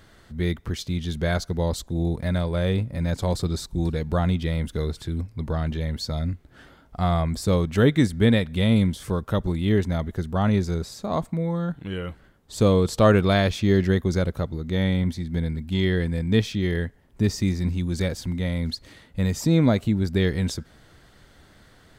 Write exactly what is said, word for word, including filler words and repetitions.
big prestigious basketball school in L A, and that's also the school that Bronny James goes to, LeBron James' son. Um, so Drake has been at games for a couple of years now because Bronny is a sophomore. Yeah. So it started last year. Drake was at a couple of games. He's been in the gear. And then this year, this season, he was at some games. And it seemed like he was there in support.